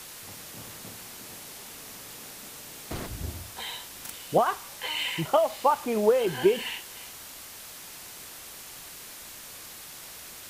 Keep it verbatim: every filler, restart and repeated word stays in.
What? No fucking way, bitch.